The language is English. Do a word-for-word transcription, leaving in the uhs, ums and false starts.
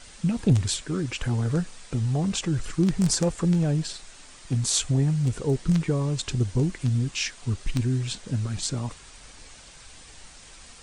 Nothing discouraged, however, the monster threw himself from the ice and swam with open jaws to the boat in which were Peters and myself.